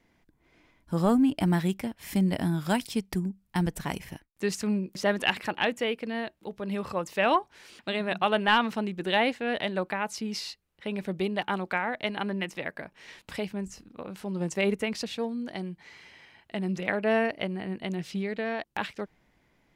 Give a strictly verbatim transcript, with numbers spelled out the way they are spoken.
Romy en Marieke vinden een ratje toe aan bedrijven. Dus toen zijn we het eigenlijk gaan uittekenen op een heel groot vel, waarin we alle namen van die bedrijven en locaties gingen verbinden aan elkaar en aan de netwerken. Op een gegeven moment vonden we een tweede tankstation en, en een derde en, en, en een vierde. Eigenlijk door